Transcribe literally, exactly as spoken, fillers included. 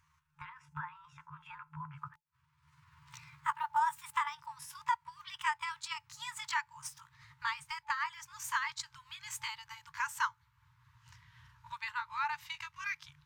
Transparência com dinheiro público. A proposta estará em consulta pública até o dia quinze de agosto. Mais detalhes no site do Ministério da Educação. O governo agora fica por aqui.